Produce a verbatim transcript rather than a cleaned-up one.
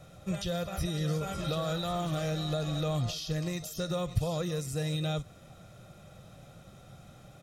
جبتی رو لا اله الا الله شنید صدا پای زینب